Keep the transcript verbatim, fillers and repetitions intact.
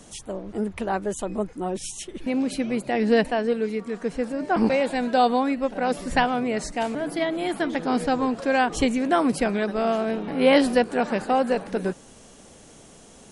tą enklawę samotności. Nie musi być tak, że starzy ludzie tylko siedzą w domu. Ja jestem wdową i po prostu sama mieszkam. Znaczy ja nie jestem taką osobą, która siedzi w domu ciągle, bo jeżdżę, trochę chodzę, to do